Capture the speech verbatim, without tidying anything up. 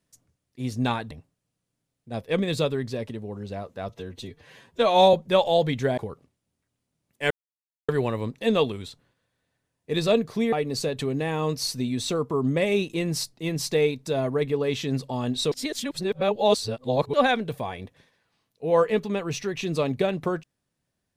he's not doing nothing. I mean, there's other executive orders out, out there too. They'll all, they'll all be dragged to court. Every, every one of them, and they'll lose. It is unclear. Biden is set to announce the usurper may inst instate uh, regulations on so law still haven't defined, or implement restrictions on gun purchase.